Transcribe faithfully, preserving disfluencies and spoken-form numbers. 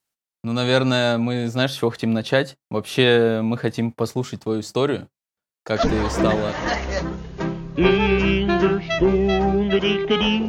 Ну, наверное, мы, знаешь, с чего хотим начать? Вообще, мы хотим послушать твою историю, как ты стала...